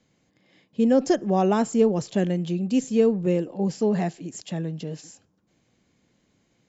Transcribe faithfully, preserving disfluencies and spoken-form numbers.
he noted while last year was challenging this year will also have its challenges